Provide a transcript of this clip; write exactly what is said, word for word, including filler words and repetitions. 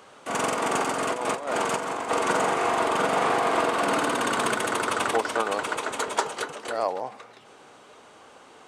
portion of gravel.